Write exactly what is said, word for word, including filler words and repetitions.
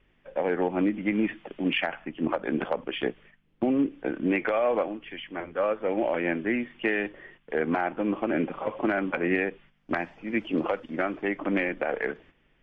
آقای روحانی دیگه نیست اون شخصی که میخواد انتخاب بشه. اون نگاه و اون چشمانداز و اون آینده است که مردم میخوان انتخاب کنن برای مسیری که میخواد ایران طی کنه در